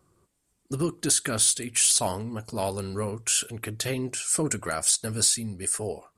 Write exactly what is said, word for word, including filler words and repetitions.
The book discussed each song McLaughlin wrote and contained photographs never seen before.